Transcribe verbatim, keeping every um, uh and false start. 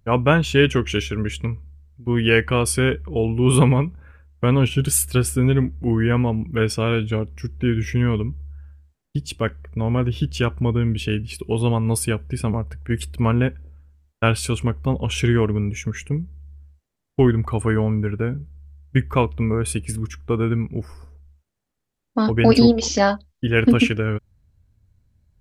Ya ben şeye çok şaşırmıştım. Bu Y K S olduğu zaman ben aşırı streslenirim, uyuyamam vesaire cart curt diye düşünüyordum. Hiç bak normalde hiç yapmadığım bir şeydi işte o zaman nasıl yaptıysam artık büyük ihtimalle ders çalışmaktan aşırı yorgun düşmüştüm. Koydum kafayı on birde. Bir kalktım böyle sekiz buçukta dedim uf. Ha, O o beni çok iyiymiş ya. ileri taşıdı evet.